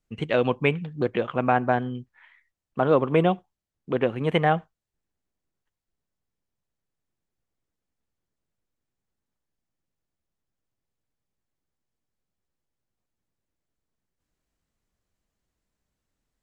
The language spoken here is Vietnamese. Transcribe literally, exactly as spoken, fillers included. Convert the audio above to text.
Thích ở một mình. Bữa trước là bạn bạn bạn có ở một mình không? Bữa trước thì như thế nào?